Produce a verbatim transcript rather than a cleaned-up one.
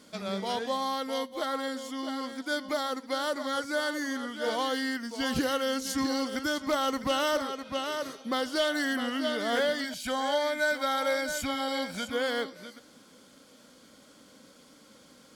بابانو پر سوخته بربر مزنین گاهیر جگر سوخته بربر مزنین ای شانه در سوخته